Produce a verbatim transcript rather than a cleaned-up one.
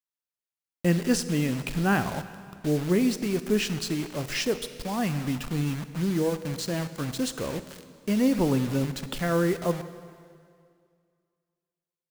An Isthmian canal will raise the efficiency of ships plying between New York and San Francisco, enabling them to carry a